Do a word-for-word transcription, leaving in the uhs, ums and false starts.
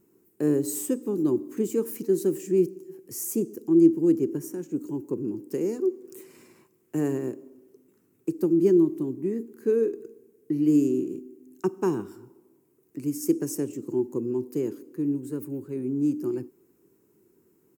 Euh, cependant, plusieurs philosophes juifs citent en hébreu des passages du grand commentaire, euh, étant bien entendu que, les, à part les, ces passages du grand commentaire que nous avons réunis dans la